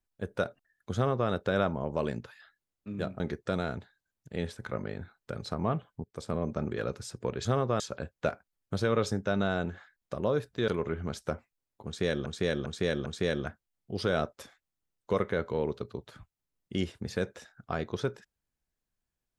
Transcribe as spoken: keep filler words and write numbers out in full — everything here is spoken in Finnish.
että kun sanotaan, että elämä on valintoja, mm. ja ainakin tänään Instagramiin tämän saman, mutta sanon tämän vielä tässä podissa. Sanotaan, että mä seurasin tänään taloyhtiöryhmästä, kun siellä on siellä on siellä on siellä useat korkeakoulutetut ihmiset, aikuiset,